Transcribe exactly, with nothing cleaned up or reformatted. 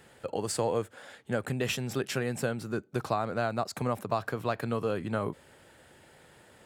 other sort of, you know, conditions literally in terms of the, the climate there. And that's coming off the back of like another, you know,